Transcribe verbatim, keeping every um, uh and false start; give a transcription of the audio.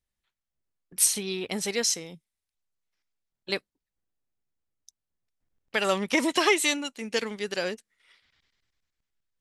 Sí, en serio sí. Le... Perdón, ¿qué me estabas diciendo? Te interrumpí otra vez.